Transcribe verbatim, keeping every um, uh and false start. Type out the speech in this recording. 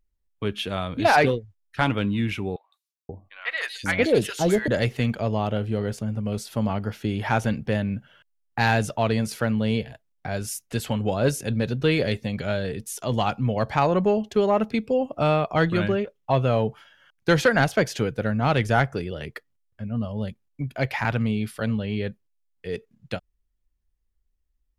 which um, yeah, is still I, kind of unusual. You know? It is. I guess it is. Just I, weird. I think a lot of Yorgos Lanthimos' filmography hasn't been as audience friendly as this one was. Admittedly, I think uh, it's a lot more palatable to a lot of people, uh, arguably. Right. Although there are certain aspects to it that are not exactly like I don't know, like Academy friendly. It it